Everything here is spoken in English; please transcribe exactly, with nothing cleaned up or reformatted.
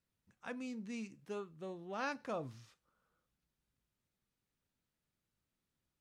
I mean, the the the lack of